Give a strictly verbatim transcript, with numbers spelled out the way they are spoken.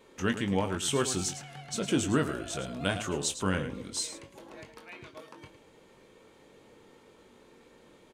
drinking water sources such as rivers and natural springs.